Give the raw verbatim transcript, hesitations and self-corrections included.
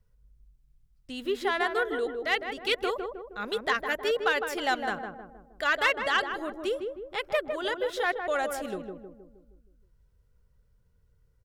TV সারানোর লোকটার দিকে তো আমি তাকাতেই পারছিলাম না। কাদার দাগ ভর্তি একটা গোলাপি শার্ট পরা ছিল।